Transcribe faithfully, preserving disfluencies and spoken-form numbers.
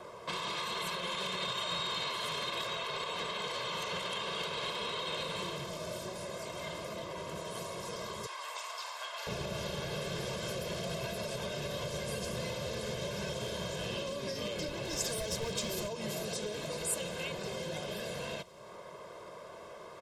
What you felt you feel today?